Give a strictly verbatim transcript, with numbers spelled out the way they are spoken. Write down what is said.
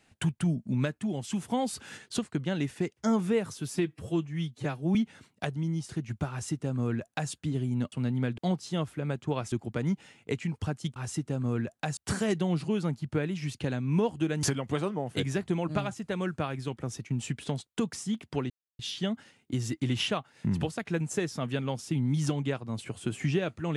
Toutou ou Matou en souffrance, sauf que bien l'effet inverse s'est produit, car oui, administrer du paracétamol, aspirine, son animal anti-inflammatoire à ses compagnies, est une pratique paracétamol très dangereuse hein, qui peut aller jusqu'à la mort de l'animal. C'est de l'empoisonnement en fait. Exactement, le mmh. paracétamol par exemple, hein, c'est une substance toxique pour les chiens et les chats. Mmh. C'est pour ça que l'ANSES hein, vient de lancer une mise en garde hein, sur ce sujet, appelant les